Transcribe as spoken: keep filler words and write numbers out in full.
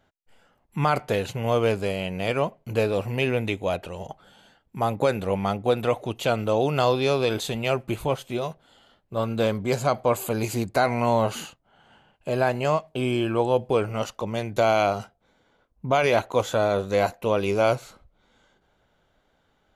Martes nueve de enero de dos mil veinticuatro. Me encuentro, me encuentro escuchando un audio del señor Pifostio donde empieza por felicitarnos el año y luego pues nos comenta varias cosas de actualidad